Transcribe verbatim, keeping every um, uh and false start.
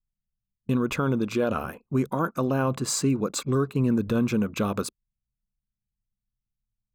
In Return of the Jedi, we aren't allowed to see what's lurking in the dungeon of Jabba's